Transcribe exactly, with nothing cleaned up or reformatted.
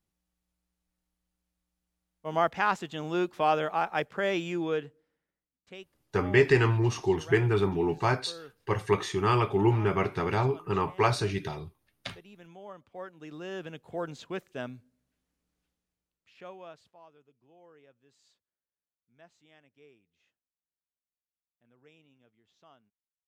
From our passage in Luke, Father, I, I pray you would take... També tenen músculs ben desenvolupats per flexionar la columna vertebral en el pla sagital. But even more importantly, live in accordance with them. Show us, Father, the glory of this messianic age and the reigning of your Son.